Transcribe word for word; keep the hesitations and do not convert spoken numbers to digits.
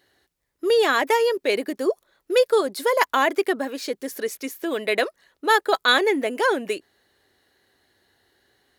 మీ ఆదాయం పెరుగుతూ, మీకు ఉజ్వల ఆర్థిక భవిష్యత్తు సృష్టిస్తూ ఉండడం మాకు ఆనందంగా ఉంది!